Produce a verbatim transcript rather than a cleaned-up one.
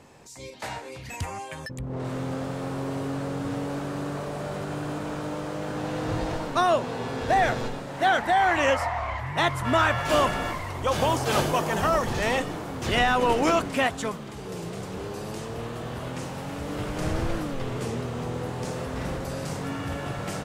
Oh! There! There! There it is! That's my bumper! Yo, Bo's in a fucking hurry, man! Yeah, well, we'll catch him.